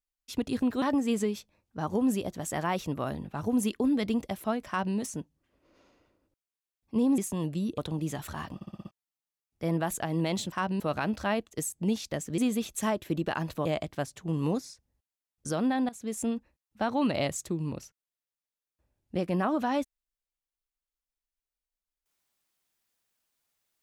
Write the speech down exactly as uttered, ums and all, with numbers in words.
Mit ihren Gründen fragen sie sich, warum sie etwas erreichen wollen, warum sie unbedingt Erfolg haben müssen. Nehmen Sie es wie Beantwortung dieser Fragen. Denn was einen Menschen haben vorantreibt, ist nicht das Wissen, sie sich Zeit für die Beantwortung, er etwas tun muss, sondern das Wissen, warum er es tun muss. Wer genau weiß,